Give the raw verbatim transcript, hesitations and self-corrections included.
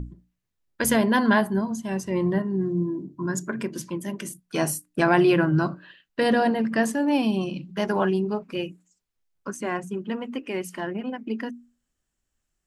Pues se vendan más, ¿no? O sea, se vendan más porque pues piensan que ya, ya valieron, ¿no? Pero en el caso de, de Duolingo, que, o sea, simplemente que descarguen la aplicación